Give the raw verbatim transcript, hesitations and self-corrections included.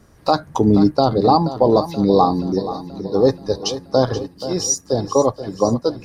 Attacco militare lampo alla Finlandia, che dovette accettare richieste ancora più vantaggiose